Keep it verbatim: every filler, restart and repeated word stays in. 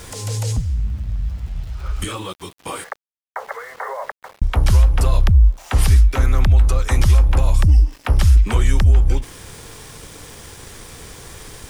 Yalla goodbye. Drop top. Fick deine Mutter in Gladbach. Neue Uhr,